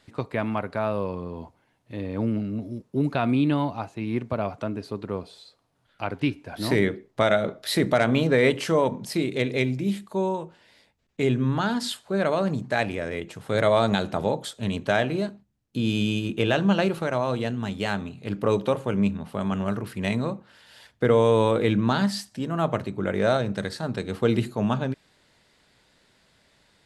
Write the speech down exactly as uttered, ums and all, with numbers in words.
discos que han marcado eh, un, un camino a seguir para bastantes otros artistas, ¿no? Sí, para, sí, para mí, de hecho, sí, el, el disco, el más fue grabado en Italia, de hecho, fue grabado en Altavox, en Italia, y El Alma al Aire fue grabado ya en Miami. El productor fue el mismo, fue Manuel Rufinengo, pero el más tiene una particularidad interesante, que fue el disco más vendido